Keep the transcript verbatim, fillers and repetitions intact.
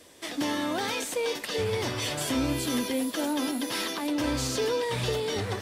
Now I see clear, since you've been gone, I wish you were here.